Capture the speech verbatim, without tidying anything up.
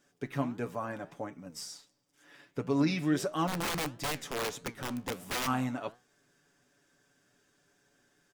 become divine appointments. The believer's unwanted detours become divine appointments.